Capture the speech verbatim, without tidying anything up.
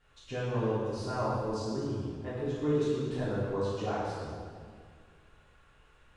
General of the South was Lee, and his greatest lieutenant was Jackson.